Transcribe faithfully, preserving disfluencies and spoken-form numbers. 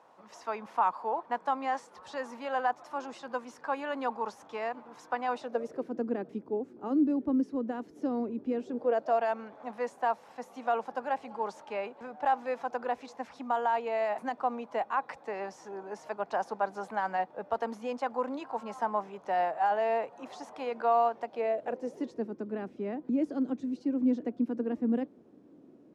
w swoim fachu. Natomiast przez wiele lat tworzył środowisko jeleniogórskie, wspaniałe środowisko fotografików. On był pomysłodawcą i pierwszym kuratorem wystaw Festiwalu Fotografii Górskiej. Wyprawy fotograficzne w Himalaje, znakomite akty swego czasu, bardzo znane. Potem zdjęcia górników niesamowite, ale i wszystkie jego takie artystyczne fotografie. Jest on oczywiście również takim fotografem